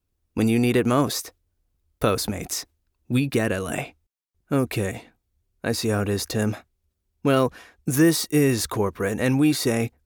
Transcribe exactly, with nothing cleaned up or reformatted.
when you need it most. Postmates. We get L A. Okay, I see how it is, Tim. Well, this is corporate, and we say,